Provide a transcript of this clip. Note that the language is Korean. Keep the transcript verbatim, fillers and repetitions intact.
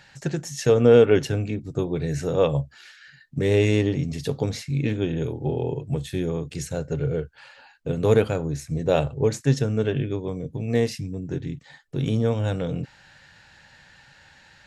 스트리트 저널을 정기 구독을 해서 매일 이제 조금씩 읽으려고 뭐 주요 기사들을 어, 노력하고 있습니다. 월스트리트 저널을 읽어보면 국내 신문들이 또 인용하는